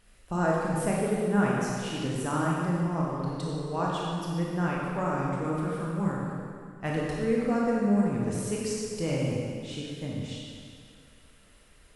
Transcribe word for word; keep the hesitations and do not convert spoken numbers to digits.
Five consecutive nights she designed and modeled until the watchman's midnight cry drove her from work, and at three o'clock in the morning of the sixth day she finished.